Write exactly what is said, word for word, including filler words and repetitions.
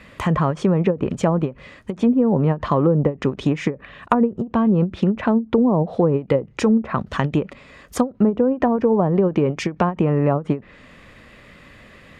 探讨新闻热点焦点。那今天我们要讨论的主题是二零一八年平昌冬奥会的中场盘点，从每周一到周晚六点至八点了解